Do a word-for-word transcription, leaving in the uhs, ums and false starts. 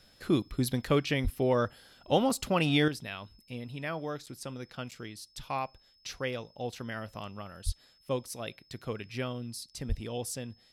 Koop, who's been coaching for almost twenty years now, and he now works with some of the country's top trail ultramarathon runners, folks like Dakota Jones, Timothy Olson,